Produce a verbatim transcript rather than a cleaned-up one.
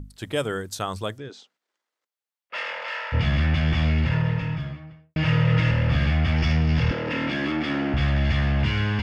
Together it sounds like this.